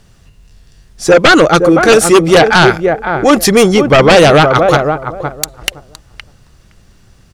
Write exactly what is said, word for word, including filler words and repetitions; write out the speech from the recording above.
sɛ ba no akonkansie bia a wontumi nyi baba yara akwa